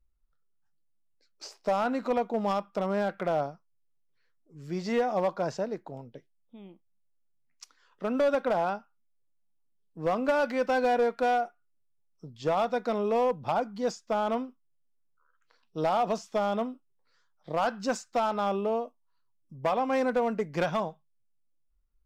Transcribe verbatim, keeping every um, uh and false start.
స్థానికులకు మాత్రమే అక్కడ విజయ అవకాశాలు ఎక్కువ ఉంటాయి. రెండోది, అక్కడ వంగా గీత గారి యొక్క జాతకంలో భాగ్యస్థానం, లాభస్థానం, రాజ్యస్థానాల్లో బలమైనటువంటి గ్రహం